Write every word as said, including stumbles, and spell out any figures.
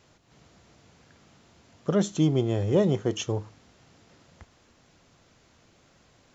прости меня я не хочу